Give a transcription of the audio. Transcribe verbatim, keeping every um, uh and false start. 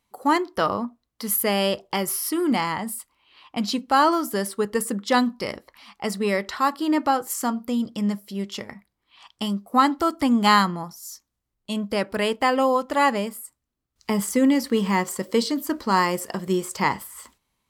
cuanto to say as soon as, and she follows this with the subjunctive as we are talking about something in the future. En cuanto tengamos. Interprétalo otra vez. As soon as we have sufficient supplies of these tests.